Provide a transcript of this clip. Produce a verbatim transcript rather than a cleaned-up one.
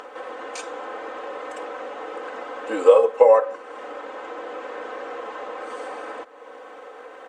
Do the other part.